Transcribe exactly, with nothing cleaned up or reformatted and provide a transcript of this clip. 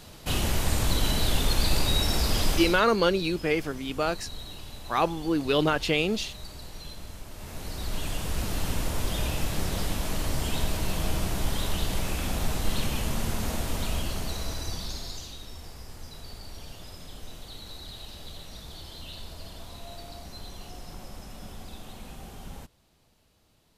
The amount of money you pay for V-Bucks probably will not change.